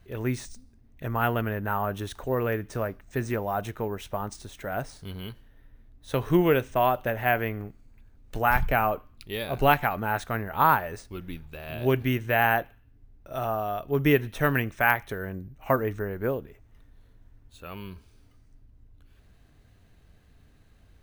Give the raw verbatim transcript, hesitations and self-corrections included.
at least in my limited knowledge, is correlated to like physiological response to stress. Mm-hmm. So who would have thought that having blackout, yeah. a blackout mask on your eyes would be that would be that uh, would be a determining factor in heart rate variability. Some